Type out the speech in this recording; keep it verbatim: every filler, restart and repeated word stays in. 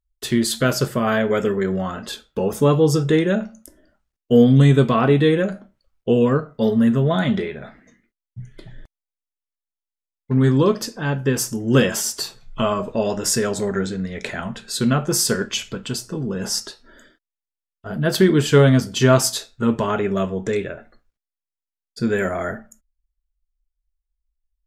to specify whether we want both levels of data, only the body data, or only the line data. When we looked at this list of all the sales orders in the account, so not the search, but just the list, uh, NetSuite was showing us just the body level data. So there are